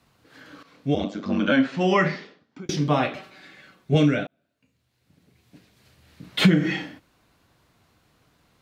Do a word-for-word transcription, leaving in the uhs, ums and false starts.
One, so coming down forward, pushing back, one rep. Two.